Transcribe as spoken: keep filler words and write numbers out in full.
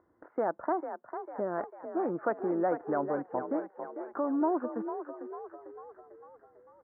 C'est après, c'est après, c'est vrai. Ouais, une fois qu'il est là et qu'il est en bonne santé, comment je peux...